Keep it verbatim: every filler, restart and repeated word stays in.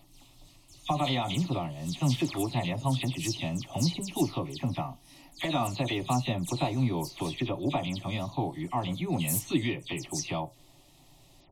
澳大利亚民主党人正试图在联邦选举之前重新注册为政党。该党在被发现不再拥有所需的五百名成员后，于二零一五年四月被注销。